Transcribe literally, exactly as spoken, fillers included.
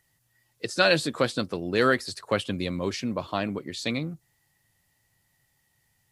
it's not just a question of the lyrics, it's a question of the emotion behind what you're singing.